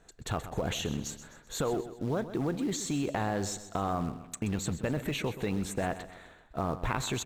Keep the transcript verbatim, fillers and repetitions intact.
tough questions. So what what do you see as um, you know some beneficial things that uh, pastors